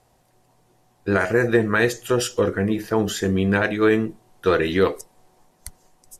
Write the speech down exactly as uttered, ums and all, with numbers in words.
La Red de Maestros organiza un seminario en Torelló.